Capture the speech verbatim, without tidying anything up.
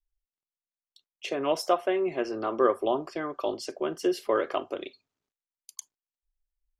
Channel stuffing has a number of long-term consequences for a company.